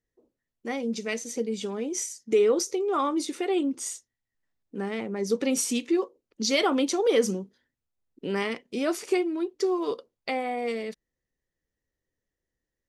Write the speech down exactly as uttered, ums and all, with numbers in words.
né? Em diversas religiões, Deus tem nomes diferentes, né? Mas o princípio geralmente é o mesmo, né? E eu fiquei muito... é,